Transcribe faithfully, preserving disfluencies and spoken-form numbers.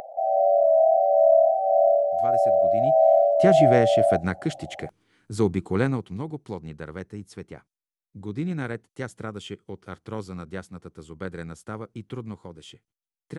двадесет години тя живееше в една къщичка, заобиколена от много плодни дървета и цветя. Години наред тя страдаше от артроза на дясната тазобедрена става и трудно ходеше.